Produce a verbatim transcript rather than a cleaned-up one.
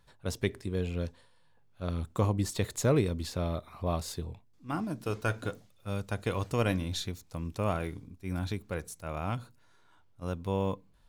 respektíve, že koho by ste chceli, aby sa hlásil? Máme to tak, také otvorenejšie v tomto aj v tých našich predstavách, lebo